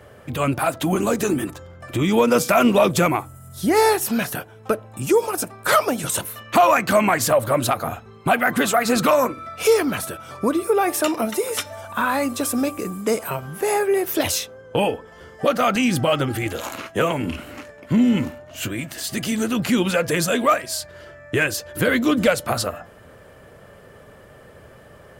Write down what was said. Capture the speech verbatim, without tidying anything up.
On path to enlightenment. Do you understand, Logjama? Yes, master, but you must calm yourself. How I calm myself, Kamsaka? My breakfast rice is gone. Here, master, would you like some of these? I just make it, they are very fresh. Oh, what are these, bottom feeder? Yum. Hmm, sweet, sticky little cubes that taste like rice. Yes, very good, Gaspasa.